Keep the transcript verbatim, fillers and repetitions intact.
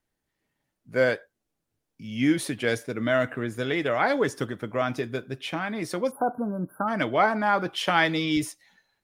that you suggest that America is the leader. I always took it for granted that the Chinese. So what's happening in China? Why are now the Chinese